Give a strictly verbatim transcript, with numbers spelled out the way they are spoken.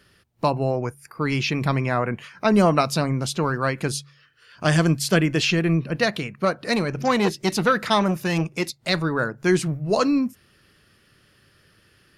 bubble with Creation coming out. And I know I'm not selling the story right because I haven't studied this shit in a decade. But anyway, the point is, it's a very common thing. It's everywhere. There's one